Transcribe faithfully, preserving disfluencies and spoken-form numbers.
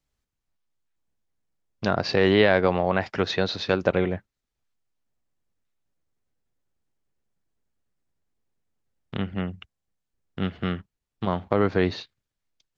No, sería como una exclusión social terrible. Ujú, ujú. Bueno, ¿cuál preferís?